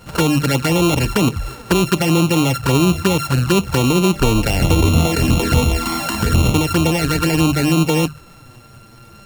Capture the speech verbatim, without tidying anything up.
contratada en la región, principalmente en las provincias de Toledo y Cuenca. Una fundamental que el Ayuntamiento de